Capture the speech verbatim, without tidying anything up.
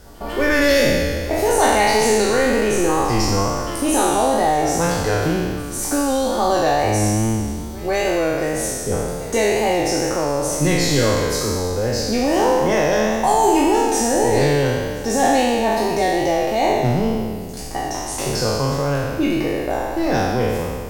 Wait, wait, wait. It feels like Ash is in the room, but he's not. He's not. He's on holidays. Where's he going? School holidays. Mm. We're the workers. Yeah. Dedicated to the cause. Next year I'll get school holidays. You will? Yeah. Oh, you will too? Yeah. Does that mean you have to be down in daycare? Mm-hmm. Fantastic. Kicks off on Friday. You'd be good at that. Yeah, we're fine.